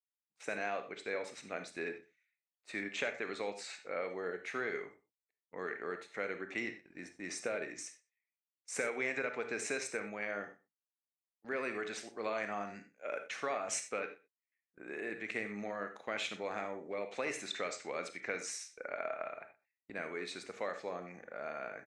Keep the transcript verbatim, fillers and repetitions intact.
sent out, which they also sometimes did, to check the results uh, were true, or or to try to repeat these these studies. So we ended up with this system where really we're just relying on uh, trust, but it became more questionable how well placed this trust was because uh, you know it's just a far-flung uh,